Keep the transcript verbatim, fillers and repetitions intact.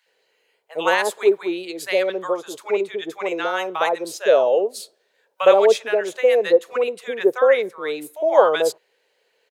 And last week we examined verses twenty-two to twenty-nine by themselves, but I want you to understand that twenty-two to thirty-three form